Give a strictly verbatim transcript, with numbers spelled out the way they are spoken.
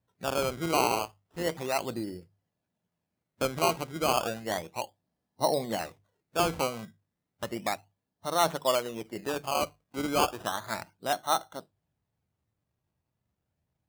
นเรศวรธิดาเทพยวดีเป็นพระราชธิดาองค์ใหญ่เพราะพระองค์ใหญ่ได้ทรงปฏิบัติพระราชกรณียกิจด้วยพระวิริยะอุตสาหะและพระ